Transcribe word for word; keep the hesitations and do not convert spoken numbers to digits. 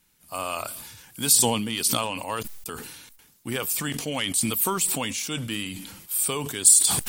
Uh, this is on me. It's not on Arthur. We have three points, and the first point should be focused